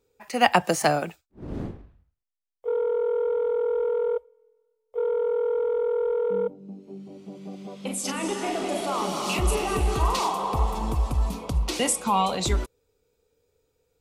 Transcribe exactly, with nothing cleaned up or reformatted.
to the episode. It's time to pick up the phone. Answer that call. This call is your